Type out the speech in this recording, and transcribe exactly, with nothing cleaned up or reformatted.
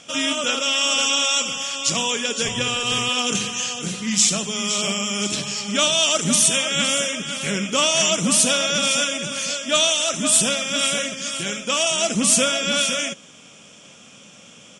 دلم جای دگر نمی شود. یار حسین دلدار حسین، یار حسین دلدار حسین.